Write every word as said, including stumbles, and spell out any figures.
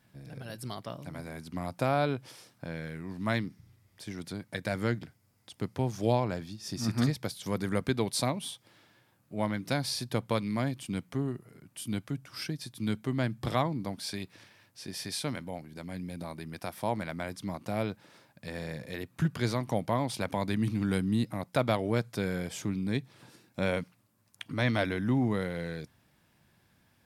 Euh, la maladie mentale. La maladie mentale. Euh, même, tu sais, je veux dire, être aveugle. Tu peux pas voir la vie. C'est, c'est mm-hmm. triste parce que tu vas développer d'autres sens. Ou en même temps, si tu n'as pas de main, tu ne peux, tu ne peux toucher. Tu sais, tu ne peux même prendre. Donc, c'est, c'est, c'est ça. Mais bon, évidemment, il met dans des métaphores. Mais la maladie mentale, euh, elle est plus présente qu'on pense. La pandémie nous l'a mis en tabarouette euh, sous le nez. Euh, même à Leloup... Euh,